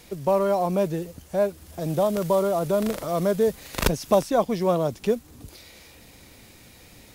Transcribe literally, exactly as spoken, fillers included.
Baroya Amedê her endamê baroya Amedê ez spasiya xwe ji wan re dikim.